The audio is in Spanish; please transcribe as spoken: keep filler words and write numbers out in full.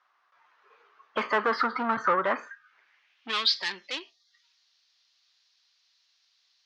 Estas dos últimas obras, no obstante,